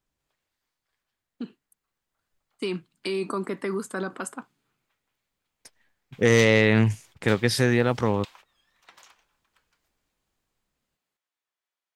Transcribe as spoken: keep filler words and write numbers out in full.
Sí, ¿y con qué te gusta la pasta? Eh, Creo que ese día la probó